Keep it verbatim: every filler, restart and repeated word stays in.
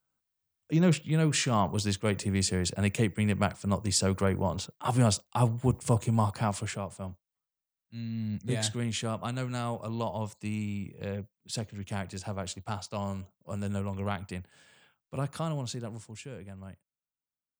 You know, you know, Sharp was this great T V series, and they keep bringing it back for not these so great ones. I'll be honest, I would fucking mark out for a Sharp film. Mm, Big yeah. screen Sharp. I know now a lot of the uh, secondary characters have actually passed on, and they're no longer acting. But I kind of want to see that ruffled shirt again, mate.